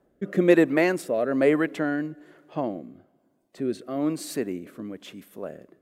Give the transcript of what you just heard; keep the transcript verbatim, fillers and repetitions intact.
who committed manslaughter may return home to his own city from which he fled.